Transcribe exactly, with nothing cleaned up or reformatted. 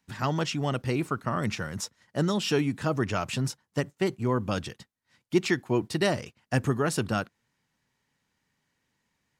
how much you want to pay for car insurance, and they'll show you coverage options that fit your budget. Get your quote today at Progressive dot com.